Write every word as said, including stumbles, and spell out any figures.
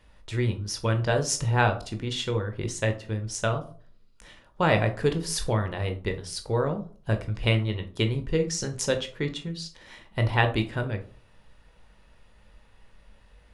"Dreams one does have, to be sure," he said to himself. "Why, I could have sworn I had been a squirrel, a companion of guinea pigs and such creatures, and had become a